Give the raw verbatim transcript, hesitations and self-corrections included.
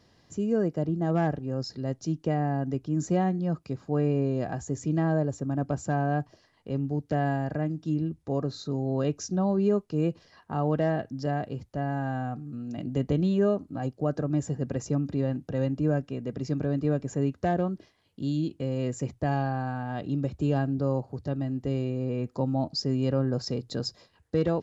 Suicidio de Karina Barrios, la chica de quince años que fue asesinada la semana pasada en Buta Ranquil por su exnovio, que ahora ya está mm, detenido. Hay cuatro meses de prisión preven- preventiva que, de prisión preventiva que se dictaron y eh, se está investigando justamente cómo se dieron los hechos. Pero